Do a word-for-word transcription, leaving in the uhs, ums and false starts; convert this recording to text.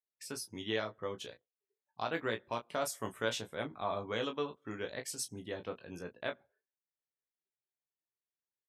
Access Media project. Other great podcasts from Fresh F M are available through the access media dot n z app